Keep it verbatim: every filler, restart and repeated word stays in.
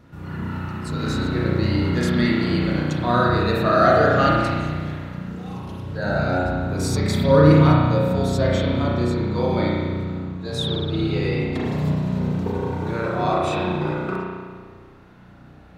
So this is going to be, this may be even a target. If our other hunt, the, the six forty hunt, the full section hunt isn't going, this would be a good option.